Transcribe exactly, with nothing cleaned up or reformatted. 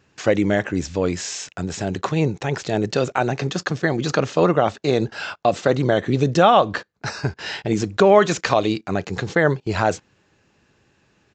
Freddie Mercury's voice and the sound of Queen. Thanks, Jen. It does. And I can just confirm, we just got a photograph in of Freddie Mercury, the dog. And he's a gorgeous collie. And I can confirm he has